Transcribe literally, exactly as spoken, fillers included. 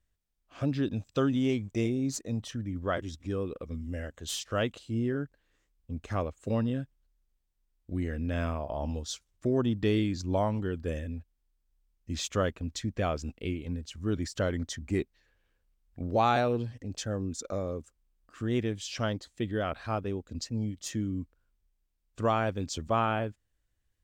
one hundred thirty-eight days into the Writers Guild of America strike here in California. We are now almost forty days longer than the strike in two thousand eight, and it's really starting to get wild in terms of creatives trying to figure out how they will continue to thrive and survive.